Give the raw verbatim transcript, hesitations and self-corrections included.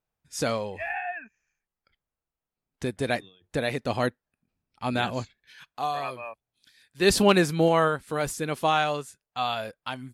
So yes! did did Absolutely. I did I hit the heart on that yes. one? Um, Bravo. This one is more for us cinephiles. Uh, I'm